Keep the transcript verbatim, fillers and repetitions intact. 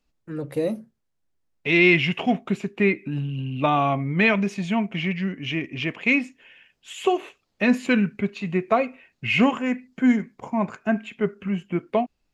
Ok. Et je trouve que c'était la meilleure décision que j'ai dû, j'ai, j'ai prise, sauf un seul petit détail. J'aurais pu prendre un petit peu plus de temps